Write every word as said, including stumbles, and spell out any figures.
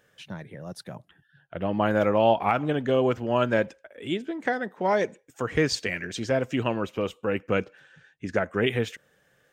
Schneid here. Let's go. I don't mind that at all. I'm going to go with one that he's been kind of quiet for his standards. He's had a few homers post break, but he's got great history.